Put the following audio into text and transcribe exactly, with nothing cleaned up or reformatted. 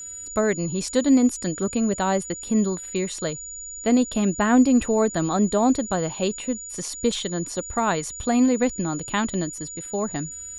burden, he stood an instant looking with eyes that kindled fiercely. Then he came bounding toward them, undaunted by the hatred, suspicion, and surprise plainly written on the countenances before him.